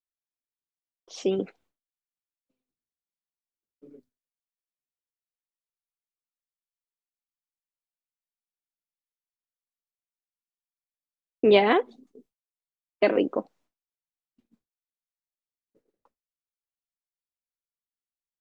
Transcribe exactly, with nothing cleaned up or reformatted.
Sí, ya, qué rico.